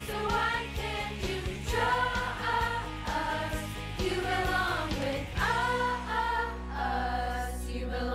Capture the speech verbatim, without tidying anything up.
So why can't you trust? You belong with us. You belong.